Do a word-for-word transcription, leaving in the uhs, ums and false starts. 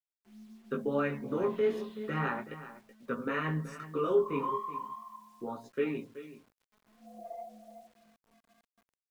The boy noticed that the man's clothing was strange.